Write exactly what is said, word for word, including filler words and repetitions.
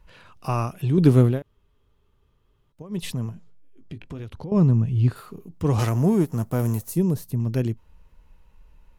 А люди виявляють помічними, підпорядкованими, їх програмують на певні цінності, моделі